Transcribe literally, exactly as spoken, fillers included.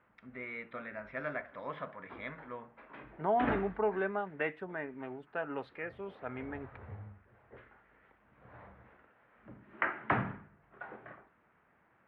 de tolerancia a la lactosa, por ejemplo. No, ningún problema. De hecho, me, me gustan los quesos. A mí me...